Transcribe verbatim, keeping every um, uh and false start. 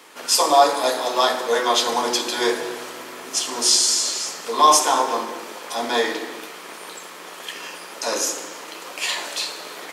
A song I, I, I liked very much, I wanted to do it. It's from a, the last album I made as